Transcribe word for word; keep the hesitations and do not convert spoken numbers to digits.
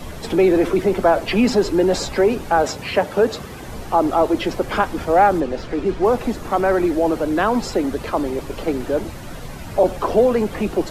It's to me that if we think about Jesus' ministry as shepherd, um, uh, which is the pattern for our ministry, his work is primarily one of announcing the coming of the kingdom, of calling people to